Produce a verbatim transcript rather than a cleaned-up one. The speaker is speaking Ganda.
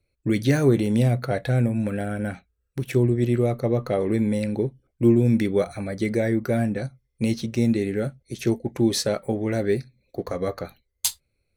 lwe gyawera emyaka ataano mu munaana bukya olubiri lwa Kabaka olw'Emmengo lulumbibwa amagye ga Uganda n'ekigendererwa eky'okutuusa obulabe ku Kabaka.